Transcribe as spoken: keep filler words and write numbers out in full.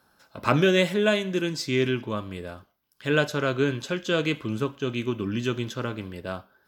반면에 헬라인들은 지혜를 구합니다. 헬라 철학은 철저하게 분석적이고 논리적인 철학입니다.